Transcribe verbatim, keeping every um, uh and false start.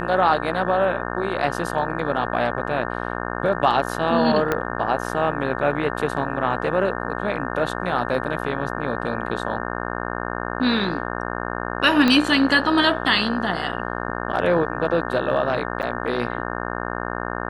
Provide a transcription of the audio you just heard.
Singer आगे ना, पर कोई ऐसे सॉन्ग नहीं बना पाया, पता है। वह बादशाह हम्म। और बादशाह मिलकर भी अच्छे सॉन्ग बनाते हैं, पर उसमें इंटरेस्ट नहीं आता, इतने फेमस नहीं होते उनके सॉन्ग। हम्म। पर हनी सिंह का तो मतलब टाइम था यार। अरे उनका तो जलवा था एक टाइम पे।